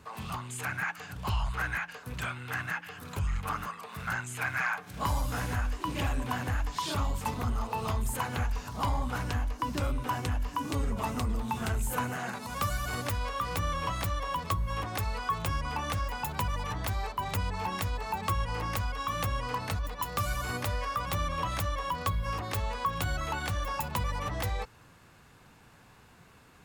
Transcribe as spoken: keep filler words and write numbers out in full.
Allah'ım sənə, ah mənə, dön mənə, qurban olum mən sənə. Ah mənə, gəl mənə, şaltıman Allah'ım sənə. Ah mənə, dön mənə, qurban olum mən sənə.